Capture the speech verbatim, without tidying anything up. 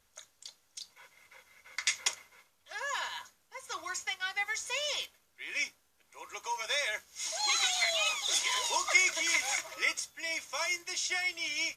Ah, that's the worst thing I've ever seen. Really? Don't look over there. Okay, kids, let's play Find the Shiny.